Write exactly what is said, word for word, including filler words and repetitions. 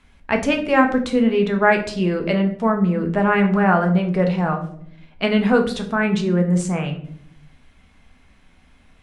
I take the opportunity to write to you and inform you that I am well and in good health, and in hopes to find you in the same.